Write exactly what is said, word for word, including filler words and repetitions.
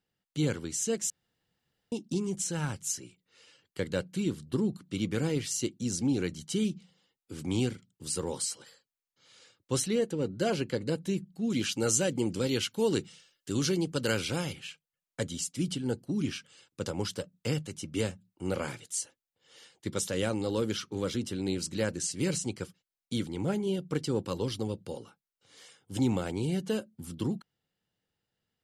Первый секс и инициации, когда ты вдруг перебираешься из мира детей в мир взрослых. После этого, даже когда ты куришь на заднем дворе школы, ты уже не подражаешь, а действительно куришь, потому что это тебе нравится. Ты постоянно ловишь уважительные взгляды сверстников и внимание противоположного пола. Внимание это вдруг